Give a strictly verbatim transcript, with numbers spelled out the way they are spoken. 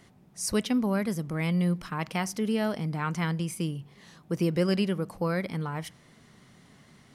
Switch and Board is a brand new podcast studio in downtown D C with the ability to record and live